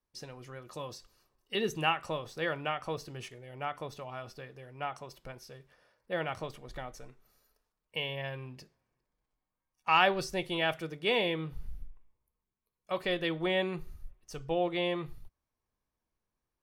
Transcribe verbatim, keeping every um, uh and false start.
and it was really close. It is not close. They are not close to Michigan. They are not close to Ohio State. They are not close to Penn State. They are not close to Wisconsin. And I was thinking after the game, okay, they win. It's a bowl game.